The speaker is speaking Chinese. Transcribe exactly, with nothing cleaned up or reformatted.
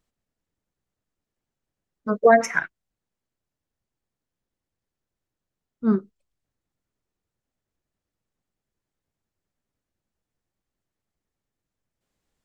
要观察。嗯